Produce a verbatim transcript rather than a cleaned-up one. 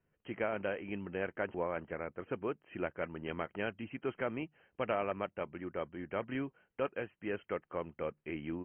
Jika Anda ingin mendengarkan wawancara tersebut, silakan menyimaknya di situs kami pada alamat w w w dot s b s dot com dot a u